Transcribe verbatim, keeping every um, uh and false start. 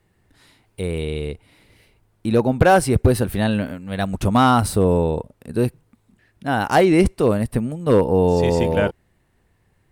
Eh, y lo comprabas y después al final no, no era mucho más. O entonces, nada, ¿hay de esto en este mundo? O... Sí, sí, claro.